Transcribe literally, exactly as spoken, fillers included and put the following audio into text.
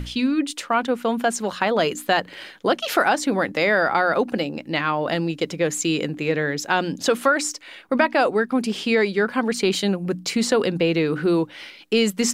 huge Toronto Film Festival highlights that, lucky for us who weren't there, are opening now and we get to go see in theaters. Um, so first, Rebecca, we're going to hear your conversation with Thuso Mbedu, who is this